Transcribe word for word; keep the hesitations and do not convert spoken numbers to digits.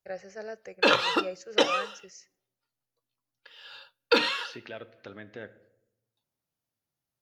gracias a la tecnología y sus avances. Sí, claro, totalmente.